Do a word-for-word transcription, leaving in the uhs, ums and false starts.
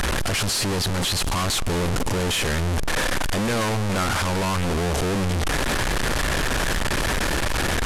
I shall see as much as possible of the glacier, and I know not how long it will hold me.